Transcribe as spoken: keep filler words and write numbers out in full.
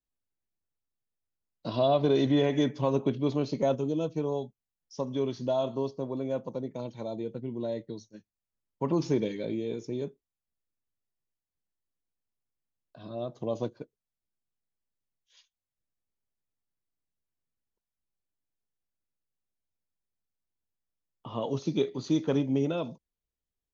हाँ, फिर ये भी है कि थोड़ा सा कुछ भी उसमें शिकायत होगी ना, फिर वो सब जो रिश्तेदार दोस्त है बोलेंगे यार पता नहीं कहाँ ठहरा दिया था, फिर बुलाया क्यों उसने। होटल सही रहेगा, ये सही है। हाँ थोड़ा सा ख- हाँ, उसी के उसी के करीब में ही ना